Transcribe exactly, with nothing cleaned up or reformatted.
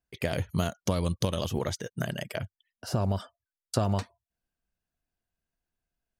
käy. Mä toivon todella suuresti, että näin ei käy. Sama, sama.